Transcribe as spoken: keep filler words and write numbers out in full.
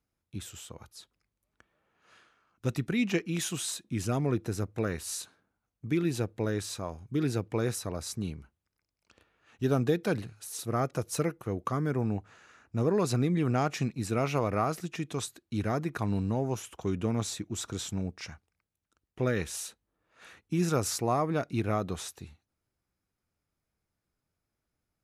Isusovac. Da ti priđe Isus i zamoli te za ples, bili zaplesao, bili zaplesala s njim. Jedan detalj s vrata crkve u Kamerunu na vrlo zanimljiv način izražava različitost i radikalnu novost koju donosi uskrsnuće. Ples, izraz slavlja i radosti.